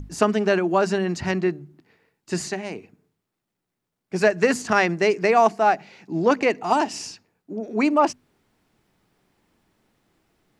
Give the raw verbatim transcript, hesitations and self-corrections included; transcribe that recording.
something that it wasn't intended to say. Because at this time, they, they all thought, look at us. We must